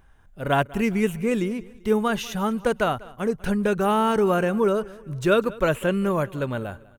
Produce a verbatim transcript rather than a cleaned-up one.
रात्री वीज गेली तेव्हा शांतता आणि थंडगार वाऱ्यामुळं जग प्रसन्न वाटलं मला.